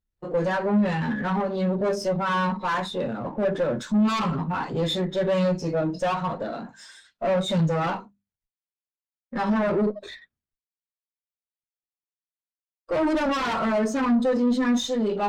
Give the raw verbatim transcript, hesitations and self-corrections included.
国家公园，然后你如果喜欢滑雪或者冲浪的话，也是这边有几个比较好的呃选择。然后如果购物的话，呃，像旧金山市里包